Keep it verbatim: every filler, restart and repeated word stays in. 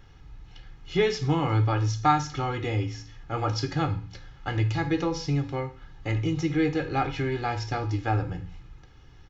Here's more about his past glory days and what's to come under Capital Singapore and Integrated Luxury Lifestyle Development.